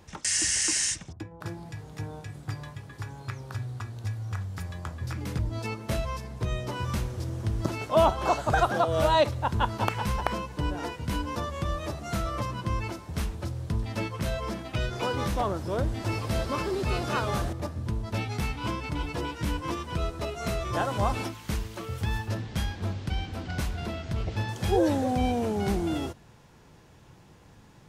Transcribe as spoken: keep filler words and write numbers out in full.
Oh, my God. Wat is spannend hoor. Mag je niet tegenhouden? Ja, dat mag. Oeh.